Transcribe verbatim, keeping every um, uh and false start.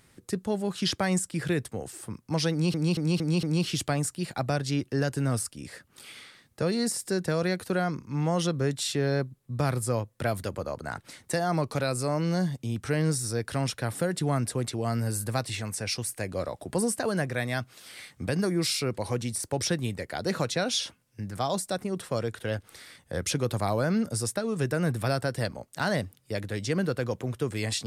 typowo hiszpańskich rytmów. Może nie, nie, nie, nie, nie hiszpańskich, a bardziej latynoskich. To jest teoria, która może być bardzo prawdopodobna. Te Amo Corazon i Prince z krążka trzydzieści jeden dwadzieścia jeden z dwa tysiące szóstego roku. Pozostałe nagrania będą już pochodzić z poprzedniej dekady, chociaż dwa ostatnie utwory, które przygotowałem, zostały wydane dwa lata temu. Ale jak dojdziemy do tego punktu wyjaśnienia,